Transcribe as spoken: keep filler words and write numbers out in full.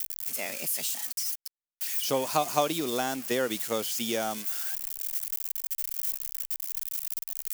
very efficient. So how, how do you land there? Because the um,